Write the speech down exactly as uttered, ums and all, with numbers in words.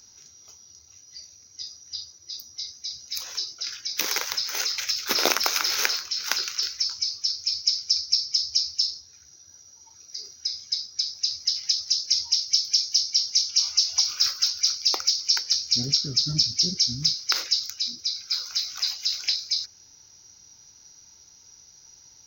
Parece bastante cerca, ¿no?